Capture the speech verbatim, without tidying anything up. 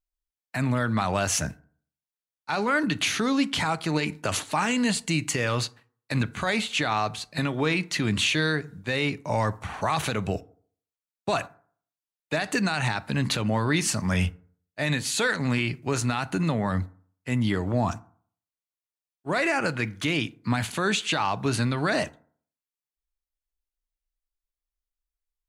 and learned my lesson. I learned to truly calculate the finest details and the price jobs in a way to ensure they are profitable. But that did not happen until more recently, and it certainly was not the norm in year one. Right out of the gate, my first job was in the red.